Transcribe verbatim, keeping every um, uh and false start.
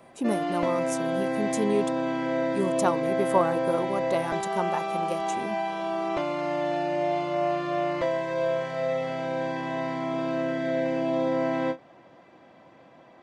She made no answer, and he continued, "You'll tell me before I go what day I'm to come back and get you."